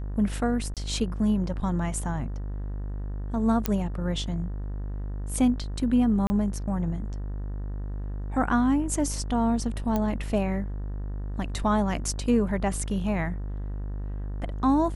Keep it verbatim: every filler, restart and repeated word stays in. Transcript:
when first she gleamed upon my sight, a lovely apparition, sent to be a moment's ornament. Her eyes as stars of twilight fair, like twilight's too her dusky hair, but all